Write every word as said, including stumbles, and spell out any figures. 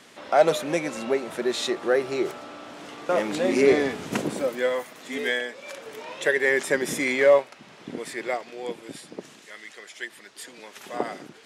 I know some niggas is waiting for this shit right here. What's up, here. What's up, y'all? G-Man. Check it out, Entertainment C E O. You're gonna see a lot more of us. You know what I mean? Coming straight from the two one five.